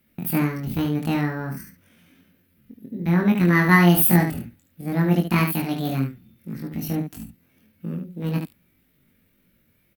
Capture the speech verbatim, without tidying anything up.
אפשר לפעמים יותר ארוך. בעומק המעבר יסוד, זה לא מדיטציה רגילה, אנחנו פשוט